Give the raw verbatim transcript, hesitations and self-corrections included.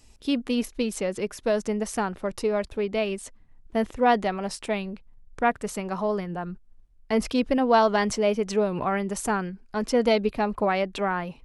Keep these pieces exposed in the sun for two or three days, then thread them on a string, practicing a hole in them, and keep in a well-ventilated room or in the sun until they become quite dry.